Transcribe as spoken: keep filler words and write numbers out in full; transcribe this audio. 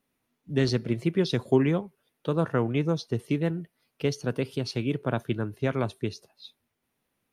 Desde principios de julio, todos reunidos deciden que estrategia seguir para financiar las fiestas.